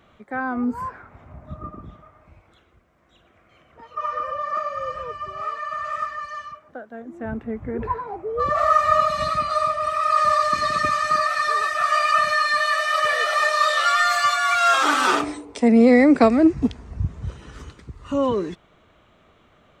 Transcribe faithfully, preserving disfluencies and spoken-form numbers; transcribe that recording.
He comes. That don't sound too good. Can you hear him coming? Holy